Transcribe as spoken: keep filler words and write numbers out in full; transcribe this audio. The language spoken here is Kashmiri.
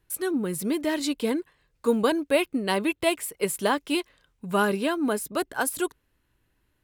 مےٚ ٲس نہٕ مٔنزِمہِ درجہِ كین كُمبن پیٹھ نوِ ٹیكس اصلاح کہ واریاہ مثبت اثرک توقع۔